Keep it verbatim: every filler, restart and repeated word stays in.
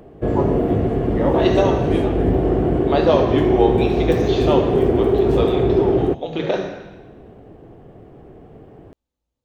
Mas ao vivo, mas ao vivo, alguém fica assistindo ao vivo aqui, foi muito complicado.